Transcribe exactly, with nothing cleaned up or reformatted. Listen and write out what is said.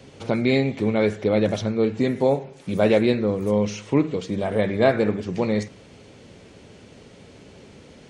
También que una vez que vaya pasando el tiempo y vaya viendo los frutos y la realidad de lo que supone esto,